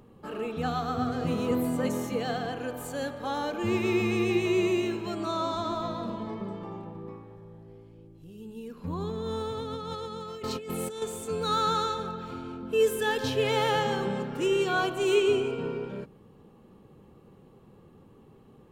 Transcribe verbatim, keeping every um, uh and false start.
Крыляется сердце порывно, и не хочется сна, и зачем ты один?